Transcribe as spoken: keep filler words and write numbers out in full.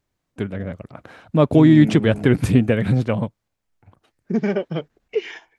てるだけだから。まあこういう YouTube やってるっていうみたいな感じの。